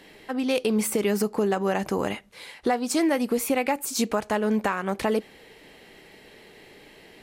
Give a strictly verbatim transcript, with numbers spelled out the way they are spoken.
e misterioso collaboratore. La vicenda di questi ragazzi ci porta lontano, tra le